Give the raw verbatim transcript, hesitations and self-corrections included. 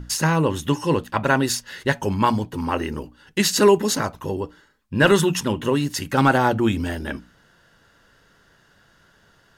Stálo vzducholoď Abramis jako mamut malinu. I s celou posádkou, nerozlučnou trojicí kamarádů jménem